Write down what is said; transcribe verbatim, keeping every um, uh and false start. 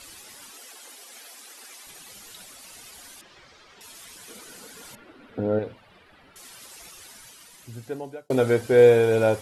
Ouais. C'est tellement bien qu'on avait fait la